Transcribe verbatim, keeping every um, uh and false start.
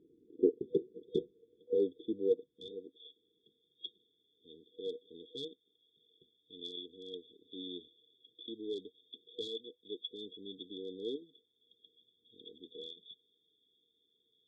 old keyboard edit and pull it from the front. And then you have the keyboard thread that's going to need to be removed. And it'll be done.